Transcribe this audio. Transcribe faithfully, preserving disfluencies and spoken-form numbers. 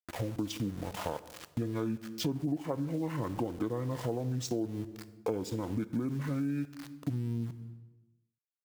ห้องประชุมอะค่ะยังไงเชิญคุณลูกค้าที่ห้องอาหารก่อนก็ได้นะคะเรามีโซนเอ่อสนามเด็กเล่นให้คุณ